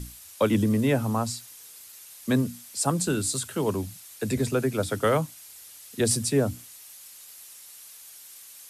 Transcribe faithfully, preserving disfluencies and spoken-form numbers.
og eliminere Hamas. Men samtidig så skriver du, at det kan slet ikke lade sig gøre. Jeg citerer,